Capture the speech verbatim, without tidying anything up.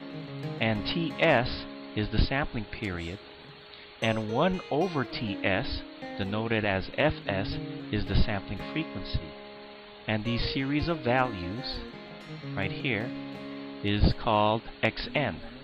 and T S is the sampling period, and one over T S, denoted as F S, is the sampling frequency. And these series of values right here is called X N.